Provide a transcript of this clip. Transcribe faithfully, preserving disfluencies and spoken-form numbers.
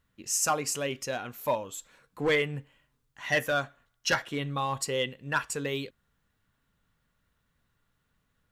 Sally Slater and Foz, Gwyn, Heather, Jackie and Martin, Natalie,